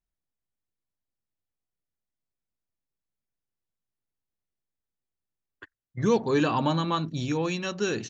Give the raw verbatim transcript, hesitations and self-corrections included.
Yok öyle aman aman iyi oynadı.